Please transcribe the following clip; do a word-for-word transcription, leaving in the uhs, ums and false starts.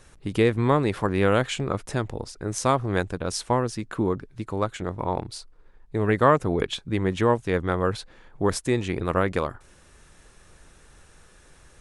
He gave money for the erection of temples and supplemented as far as he could the collection of alms, in regard to which the majority of members were stingy and irregular.